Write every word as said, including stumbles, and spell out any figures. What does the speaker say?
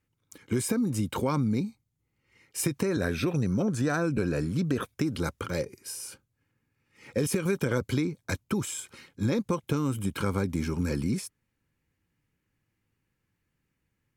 Le samedi trois mai, c'était la Journée mondiale de la liberté de la presse. Elle servait à rappeler à tous l'importance du travail des journalistes,